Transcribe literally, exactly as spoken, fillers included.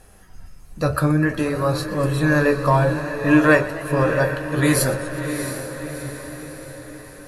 The community was originally called Hildreth for that reason.